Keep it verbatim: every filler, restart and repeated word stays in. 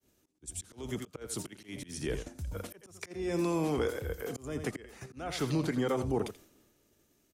То есть психологию пытаются приклеить везде. Это скорее, ну, это, знаете, такая, наши внутренние разборки.